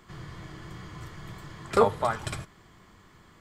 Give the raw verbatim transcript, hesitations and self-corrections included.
Top five.